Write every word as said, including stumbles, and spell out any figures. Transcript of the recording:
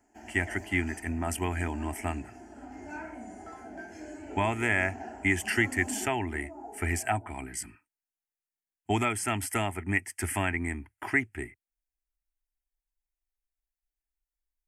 psychiatric unit in Muswell Hill, North London. While there, he is treated solely for his alcoholism. Although some staff admit to finding him creepy,